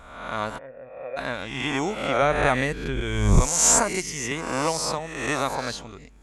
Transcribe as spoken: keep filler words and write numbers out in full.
une vidéo qui va permettre de vraiment synthétiser l'ensemble des informations données.